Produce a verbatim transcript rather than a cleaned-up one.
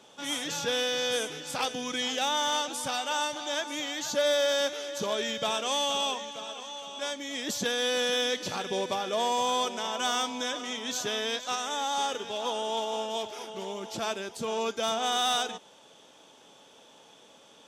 میشه صبوریم سرم نمیشه جایی برام نمیشه کرب و بلا نرم نمیشه ارباب نوکر تو در